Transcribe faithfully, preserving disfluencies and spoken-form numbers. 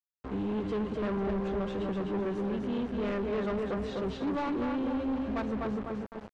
I dzięki temu przenoszę się do góry z wizji, wierząc, że jest szczęśliwa i bardzo, bardzo, bardzo